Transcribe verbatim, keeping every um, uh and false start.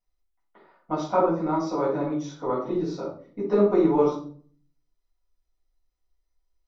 Масштабы финансово-экономического кризиса и темпы его